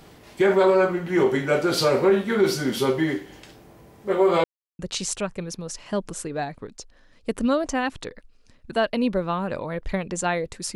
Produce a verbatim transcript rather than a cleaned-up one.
Και έβγαλα ένα βιβλίο, πενήντα τέσσερα χρόνια και δεν στήριξα. That she struck him as most helplessly backwards. Yet the moment after, without any bravado or apparent desire to